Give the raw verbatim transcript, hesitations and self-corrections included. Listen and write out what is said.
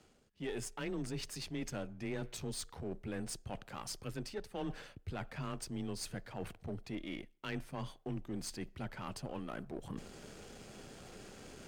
Hier ist einundsechzig Meter, der T U S Koblenz Podcast, präsentiert von plakat verkauft punkt de. Einfach und günstig Plakate online buchen.